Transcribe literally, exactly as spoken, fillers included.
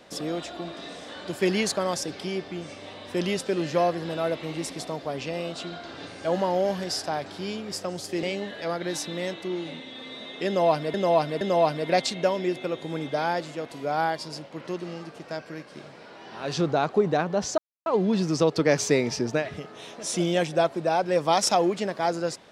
Estou feliz com a nossa equipe, feliz pelos jovens menores aprendizes que estão com a gente. É uma honra estar aqui, estamos felizes, é um agradecimento enorme, enorme, enorme. É gratidão mesmo pela comunidade de Alto Garças e por todo mundo que está por aqui. Ajudar a cuidar da saúde dos altogarcenses, né? Sim, ajudar a cuidar, levar a saúde na casa das